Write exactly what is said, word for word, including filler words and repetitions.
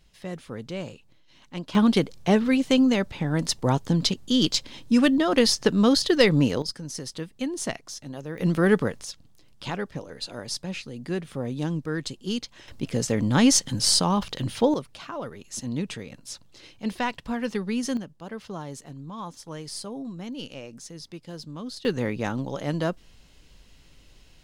fed for a day, and counted everything their parents brought them to eat, you would notice that most of their meals consist of insects and other invertebrates. Caterpillars are especially good for a young bird to eat because they're nice and soft and full of calories and nutrients. In fact, part of the reason that butterflies and moths lay so many eggs is because most of their young will end up